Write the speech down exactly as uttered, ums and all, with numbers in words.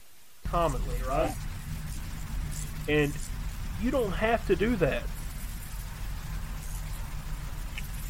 commonly, right? And you don't have to do that.